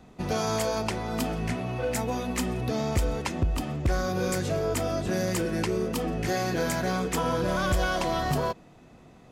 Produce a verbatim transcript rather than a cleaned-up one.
I want to touch you. Now I say you do, then I don't wanna.